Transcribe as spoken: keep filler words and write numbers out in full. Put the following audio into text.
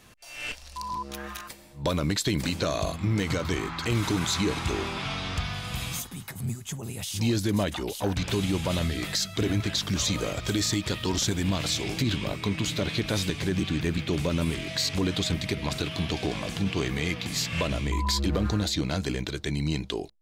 Banamex te invita a Megadeth en concierto. diez de mayo, Auditorio Banamex. Preventa exclusiva, trece y catorce de marzo. Firma con tus tarjetas de crédito y débito Banamex. Boletos en ticketmaster punto com punto m x. Banamex, el Banco Nacional del Entretenimiento.